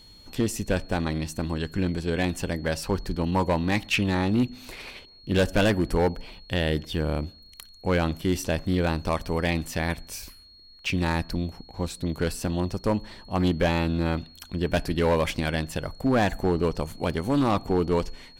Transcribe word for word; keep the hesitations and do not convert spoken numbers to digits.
készítettem, megnéztem, hogy a különböző rendszerekben ezt hogy tudom magam megcsinálni, illetve legutóbb egy ö, olyan készlet nyilvántartó rendszert csináltunk, hoztunk össze, mondhatom, amiben ö, ugye be tudja olvasni a rendszer a kú er kódot, a, vagy a vonalkódot,